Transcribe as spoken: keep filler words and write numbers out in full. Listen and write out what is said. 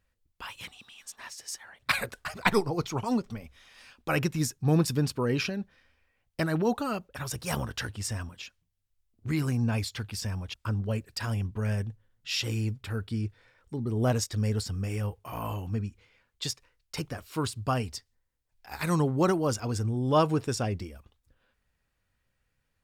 by any means necessary. I don't know what's wrong with me, but I get these moments of inspiration. And I woke up and I was like, yeah, I want a turkey sandwich. Really nice turkey sandwich on white Italian bread, shaved turkey, a little bit of lettuce, tomato, some mayo. Oh, maybe just take that first bite. I don't know what it was. I was in love with this idea.